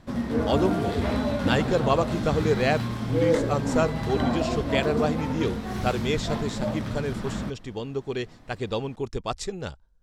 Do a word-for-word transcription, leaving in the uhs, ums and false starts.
অদম্য নায়িকার বাবা কি তাহলে র‍্যাব, পুলিশ, আনসার ও নিজস্ব ক্যাডার বাহিনী দিয়েও তার মেয়ের সাথে শাকিব খানের ফষ্টিনষ্টি বন্ধ করে তাকে দমন করতে পারছেন না?